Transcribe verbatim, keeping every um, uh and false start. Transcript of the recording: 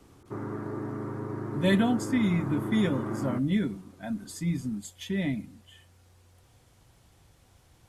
They don't see the fields are new and the seasons change.